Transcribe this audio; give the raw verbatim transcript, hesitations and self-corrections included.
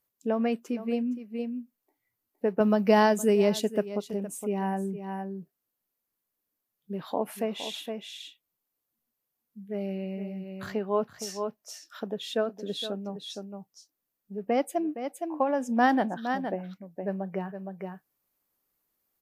לא מיטיבים, ובמגע הזה יש את הפוטנציאל לחופש ובחירות חדשות ושונות, ובעצם כל הזמן אנחנו במגע.